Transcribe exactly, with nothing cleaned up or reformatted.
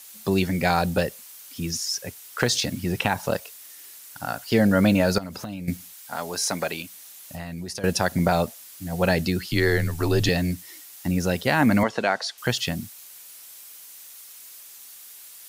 believe in God, but he's a Christian. He's a Catholic. Uh, here in Romania, I was on a plane uh, with somebody, and we started talking about, you know, what I do here in religion. And he's like, yeah, I'm an Orthodox Christian.